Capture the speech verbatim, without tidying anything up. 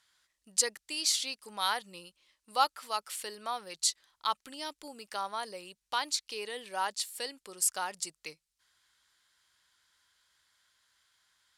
ਜਗਤੀ ਸ਼੍ਰੀਕੁਮਾਰ ਨੇ ਵੱਖ ਵੱਖ ਫ਼ਿਲਮਾਂ ਵਿੱਚ ਆਪਣੀਆਂ ਭੂਮਿਕਾਵਾਂ ਲਈ ਪੰਜ ਕੇਰਲ ਰਾਜ ਫ਼ਿਲਮ ਪੁਰਸਕਾਰ ਜਿੱਤੇ।